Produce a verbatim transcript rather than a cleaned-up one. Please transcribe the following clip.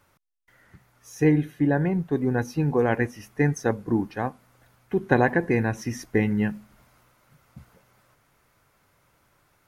Se il filamento di una singola resistenza brucia, tutta la catena si spegne.